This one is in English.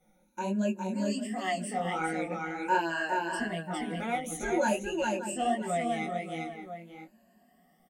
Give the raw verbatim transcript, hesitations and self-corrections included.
I'm like I'm really like, trying so hard, so hard uh, uh, to make confidence. I'm still liking it. I'm still enjoying it.